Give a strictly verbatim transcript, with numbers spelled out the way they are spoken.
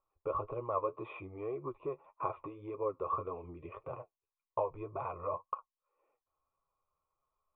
به خاطر مواد شیمیایی بود که هفته یه بار داخل اون میریختن. آبی براق.